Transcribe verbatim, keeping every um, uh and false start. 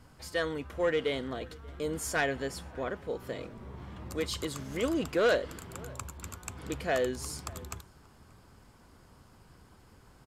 accidentally poured it in, like, inside of this water pool thing, which is really good, because